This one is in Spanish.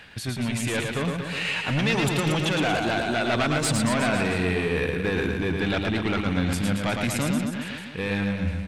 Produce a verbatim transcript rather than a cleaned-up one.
Eso es muy cierto. A mí me gustó mucho la, la, la, la banda sonora de, de, de, de la película con el señor Pattinson. Eh,